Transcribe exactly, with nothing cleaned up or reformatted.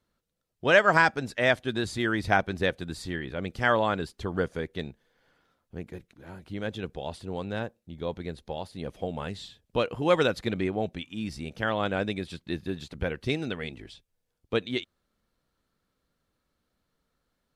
Whatever happens after this series happens after the series. I mean, Carolina's terrific, and I mean, can you imagine if Boston won that? You go up against Boston, you have home ice. But whoever that's going to be, it won't be easy. And Carolina, I think, is just is just a better team than the Rangers. But you,